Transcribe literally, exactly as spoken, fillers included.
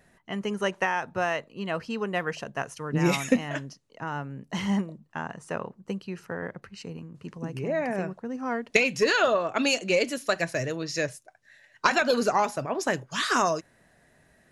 and things like that. But, you know, he would never shut that store down. Yeah. And um, and uh, so thank you for appreciating people like yeah. him, because they work really hard. They do. I mean, yeah, it just, like I said, it was just, I thought it was awesome. I was like, wow.